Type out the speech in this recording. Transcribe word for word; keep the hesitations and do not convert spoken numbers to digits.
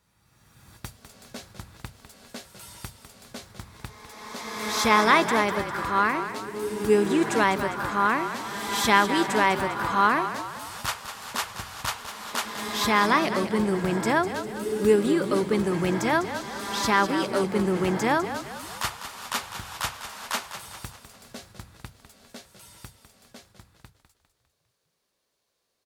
Shall I drive a car? Will you drive a car? Shall we drive a car? Shall I open the window? Will you open the window? Shall we open the window?